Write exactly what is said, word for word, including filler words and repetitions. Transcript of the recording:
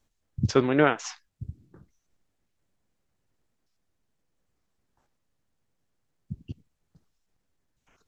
Son muy nuevas.